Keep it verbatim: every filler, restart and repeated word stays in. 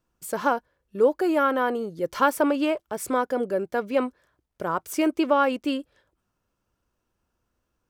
सः लोकयानानि यथासमये अस्माकं गन्तव्यं प्राप्स्यन्ति वा इति